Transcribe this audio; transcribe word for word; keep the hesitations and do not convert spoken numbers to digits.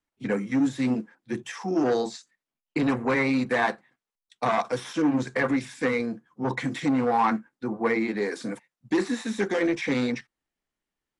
you know, using the tools in a way that uh, assumes everything will continue on the way it is. And if businesses are going to change,